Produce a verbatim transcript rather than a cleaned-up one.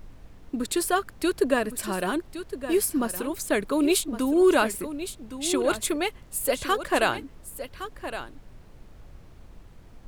بہٕ چھس اکھ تیُتھ گرٕ ژھاران یس مصروف سڑکو نش دوٗر آسہ۔ شور چھ مےٚ سیٹھاہ کھران۔